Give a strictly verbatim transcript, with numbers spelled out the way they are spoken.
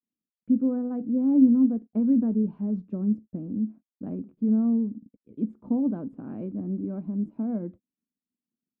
people were like, yeah, you know, but everybody has joint pain. Like, you know, it's cold outside and your hands hurt.